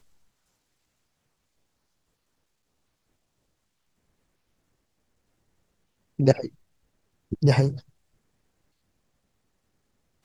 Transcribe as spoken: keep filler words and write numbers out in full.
دي حقيقة. دي حقيقة.